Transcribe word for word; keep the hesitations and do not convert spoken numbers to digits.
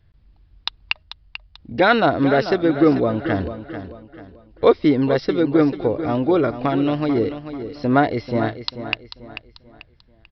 Ghana Mbrasebegwem wankran. Ofi Mbrasebegwem ko Angola kwan no ho ye sema esia.